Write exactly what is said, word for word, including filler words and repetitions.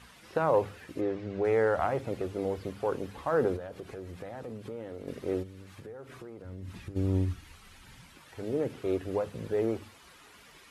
self is where I think is the most important part of that, because that again is their freedom to communicate what they